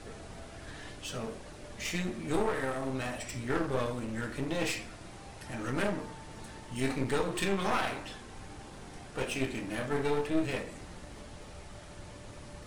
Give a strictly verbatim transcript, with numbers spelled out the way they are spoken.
So shoot your arrow matched to your bow in your condition. And remember, you can go too light, but you can never go too heavy.